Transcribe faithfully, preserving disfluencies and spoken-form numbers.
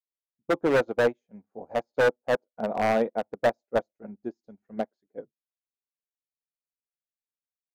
Book a reservation for Hester, Pet and I at the best restaurant distant from Mexico.